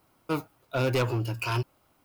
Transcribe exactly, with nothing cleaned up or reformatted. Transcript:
เออเดี๋ยวผมจัดการ